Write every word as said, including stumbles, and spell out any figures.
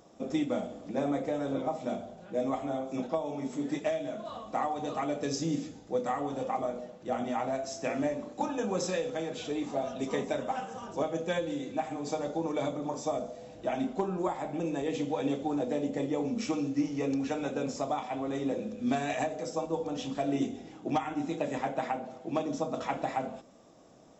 طيبة لا مكان للغفلة، لأنه احنا نقاوم في آلة تعودت على تزييف وتعودت على يعني على استعمال كل الوسائل غير الشريفة لكي تربح، وبالتالي نحن سنكون لها بالمرصاد. يعني كل واحد منا يجب أن يكون ذلك اليوم جنديا مجندا صباحا وليلا. ما هيك الصندوق مانيش مخليه، وما عندي ثقة في حتى حد، وماني مصدق حتى حد.